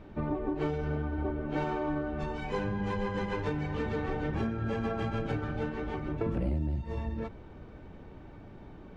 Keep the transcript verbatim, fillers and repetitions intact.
Vreme